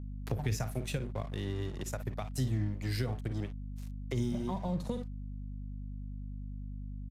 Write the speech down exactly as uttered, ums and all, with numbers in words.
pour que ça fonctionne, quoi. Et, et ça fait partie du, du jeu, entre guillemets. Et... En, entre autres,